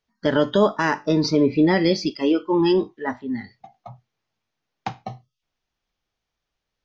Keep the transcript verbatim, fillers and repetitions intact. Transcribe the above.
derrotó a en semifinales y cayó con en la final.